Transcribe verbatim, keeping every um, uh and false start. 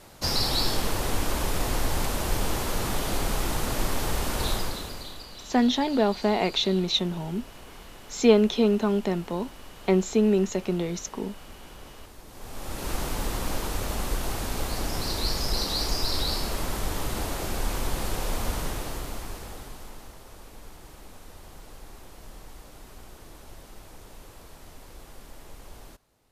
Sunshine Welfare Action Mission Home, Sian Keng Tong Temple, and Xinmin Secondary School.